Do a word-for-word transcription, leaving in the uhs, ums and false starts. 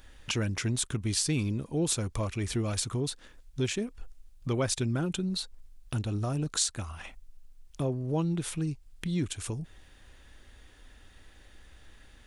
The entrance could be seen, also partly through icicles, the ship, the western mountains, and a lilac sky. A wonderfully beautiful